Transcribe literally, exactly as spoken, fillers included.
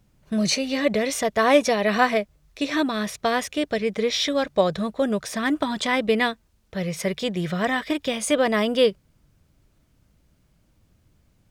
मुझे यह डर सताए जा रहा है कि हम आसपास के परिदृश्य और पौधों को नुकसान पहुँचाए बिना परिसर की दीवार आख़िर कैसे बनाएंगे।